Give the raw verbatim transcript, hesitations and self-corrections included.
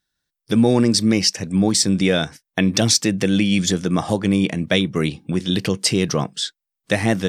The morning's mist had moistened the earth and dusted the leaves of the mahogany and bayberry with little teardrops. The heather